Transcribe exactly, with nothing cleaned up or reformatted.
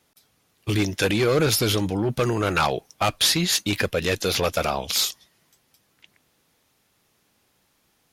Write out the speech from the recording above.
L'interior es desenvolupa en una nau, absis i capelletes laterals.